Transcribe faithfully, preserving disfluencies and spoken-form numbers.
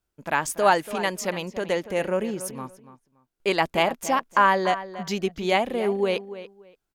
contrasto al finanziamento del terrorismo, e la terza al G D P R U E